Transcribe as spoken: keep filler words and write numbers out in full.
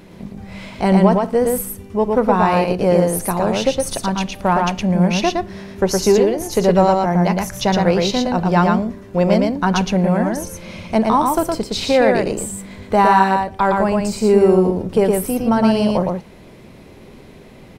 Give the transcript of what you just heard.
And what this will provide is scholarships to entrepreneurship for students to develop our next generation of young women entrepreneurs, and also to charities that are going to give seed money or